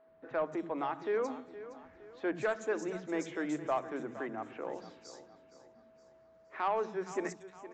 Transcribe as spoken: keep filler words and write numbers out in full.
tell people not to. So just at least make sure you thought through the prenuptials. How is this going to